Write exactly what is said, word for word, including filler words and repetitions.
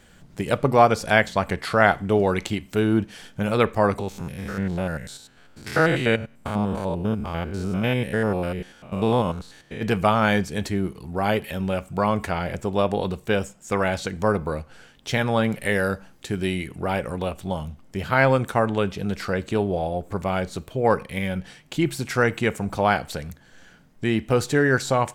The epiglottis acts like a trap door to keep food and other particles from entering the larynx. The trachea is the main airway of the lungs. It divides into right and left bronchi at the level of the fifth thoracic vertebra, channeling air to the right or left lung. The hyaline cartilage in the tracheal wall provides support and keeps the trachea from collapsing. The posterior soft